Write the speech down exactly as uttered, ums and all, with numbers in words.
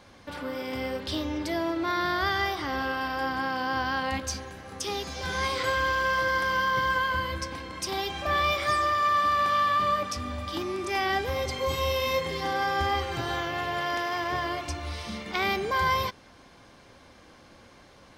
will kindle my heart. Take my heart, take my heart, kindle it with your heart, and my